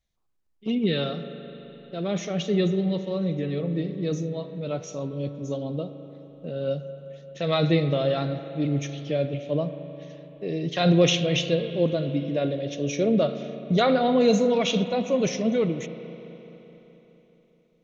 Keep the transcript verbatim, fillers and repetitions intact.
İyi ya. Ya ben şu an işte yazılımla falan ilgileniyorum. Bir yazılıma merak saldım yakın zamanda. Ee, temeldeyim daha yani bir buçuk iki aydır falan. Ee, kendi başıma işte oradan bir ilerlemeye çalışıyorum da. Yani ama yazılıma başladıktan sonra da şunu gördüm.